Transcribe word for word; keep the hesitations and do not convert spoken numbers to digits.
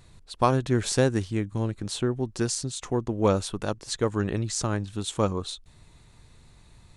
Spotted Deer said that he had gone a considerable distance toward the west without discovering any signs of his foes.